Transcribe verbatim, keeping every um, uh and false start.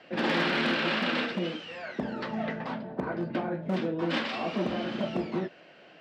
I just bought a Cuban link, also got a couple